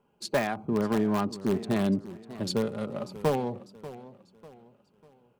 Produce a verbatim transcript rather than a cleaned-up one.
staff, whoever wants to attend, as a, a, a full